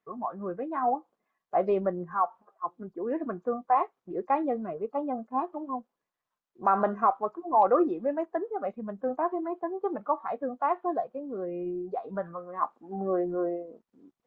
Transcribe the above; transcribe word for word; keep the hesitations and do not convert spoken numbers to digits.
của mọi người với nhau á. Tại vì mình học mình học mình chủ yếu là mình tương tác giữa cá nhân này với cá nhân khác, đúng không? Mà mình học mà cứ ngồi đối diện với máy tính như vậy thì mình tương tác với máy tính, chứ mình có phải tương tác với lại cái người dạy mình và người học người người